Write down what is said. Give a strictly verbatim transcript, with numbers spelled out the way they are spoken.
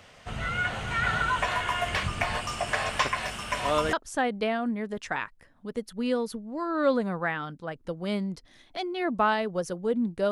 Upside down near the track, with its wheels whirling around like the wind, and nearby was a wooden goat